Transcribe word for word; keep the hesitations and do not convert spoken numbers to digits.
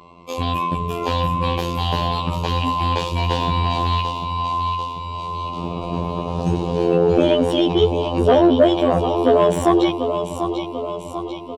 Feeling sleepy? Phone wake up for our subject, for our subject, for our subject.